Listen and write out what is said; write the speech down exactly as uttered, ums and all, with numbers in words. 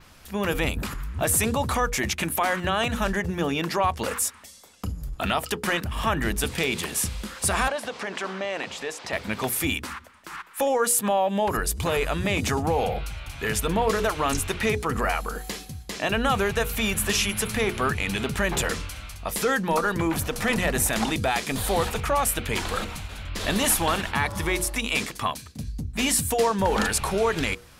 Spoon of ink. A single cartridge can fire nine hundred million droplets, enough to print hundreds of pages. So how does the printer manage this technical feat? Four small motors play a major role. There's the motor that runs the paper grabber, and another that feeds the sheets of paper into the printer. A third motor moves the printhead assembly back and forth across the paper. And this one activates the ink pump. These four motors coordinate